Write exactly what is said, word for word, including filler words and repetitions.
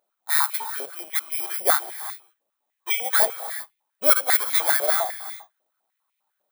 อ่านหนังสือพิมพ์วันนี้หรือยังรู้ไหมเรื่องน้ำตาลจะถ่ายใหญ่แล้ว